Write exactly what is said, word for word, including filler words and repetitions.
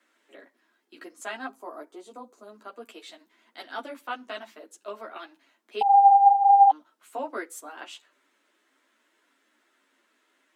You can sign up for our digital plume publication and other fun benefits over on patreon forward slash